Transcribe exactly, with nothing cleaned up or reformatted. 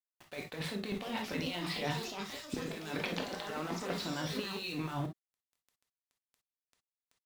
respecto a ese tipo de experiencias, de tener que tratar a una persona así, más